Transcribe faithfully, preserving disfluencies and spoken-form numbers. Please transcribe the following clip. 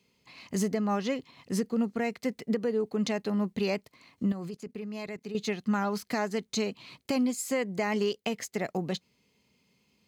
За да може законопроектът да бъде окончателно приет, но вице-премиерът Ричард Майлс каза, че те не са дали екстра обещания.